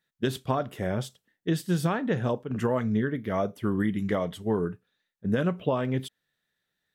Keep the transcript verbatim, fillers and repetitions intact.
This podcast is designed to help in drawing near to God through reading God's Word and then applying its